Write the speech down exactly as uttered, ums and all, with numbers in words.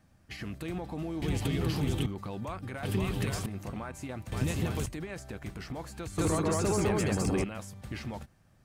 Šimtai mokomųjų vaizdo įrašų lietuvių kalba, grafinė ir tekstinė informacija. Net nepastebėsite, kaip išmoksite sugroti savo mėgstamas dainas. Išmokti.